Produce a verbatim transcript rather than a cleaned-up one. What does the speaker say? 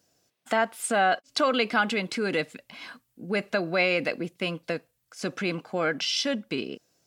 That's uh, totally counterintuitive with the way that we think the Supreme Court should be.